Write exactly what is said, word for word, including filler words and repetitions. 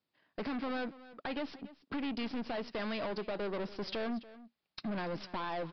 I come from a, I guess, pretty decent-sized family, older brother, little sister. When I was five,